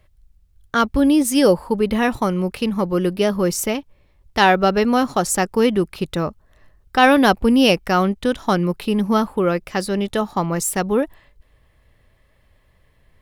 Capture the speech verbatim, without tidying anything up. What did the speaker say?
আপুনি যি অসুবিধাৰ সন্মুখীন হ'বলগীয়া হৈছে তাৰ বাবে মই সঁচাকৈয়ে দুঃখিত কাৰণ আপুনি একাউণ্টটোত সন্মুখীন হোৱা সুৰক্ষাজনিত সমস্যাবোৰ